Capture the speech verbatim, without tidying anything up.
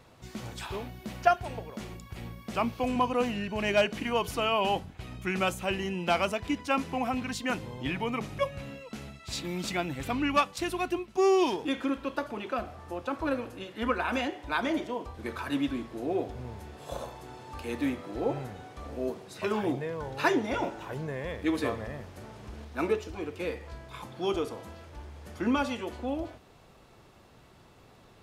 지금 짬뽕 먹으러. 짬뽕 먹으러 일본에 갈 필요 없어요. 불맛 살린 나가사키 짬뽕 한 그릇이면 일본으로 뿅! 싱싱한 해산물과 채소가 듬뿍. 이 그릇 또 딱 보니까 뭐 짬뽕이라고 일본 라멘? 라멘이죠. 여기 가리비도 있고 음. 게도 있고 음. 오, 새우 아, 다 있네요. 다 있네요. 다 있네. 여기 보세요. 라멘. 양배추도 이렇게 다 구워져서 불맛이 좋고